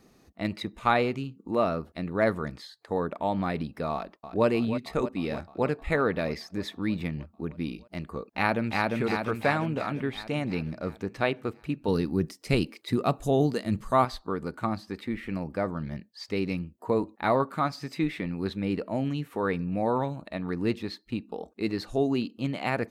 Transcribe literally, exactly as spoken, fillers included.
and to piety, love, and reverence toward Almighty God. What a utopia, what a paradise this region would be." End quote. Adams, Adams showed a profound understanding of the type of people it would take to uphold and prosper the constitutional government, stating, quote, "Our Constitution was made only for a moral and religious people. It is wholly inadequate